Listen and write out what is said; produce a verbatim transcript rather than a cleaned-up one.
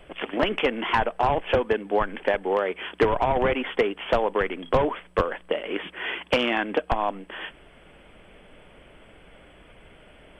Lincoln had also been born in February. There were already states celebrating both birthdays, and um,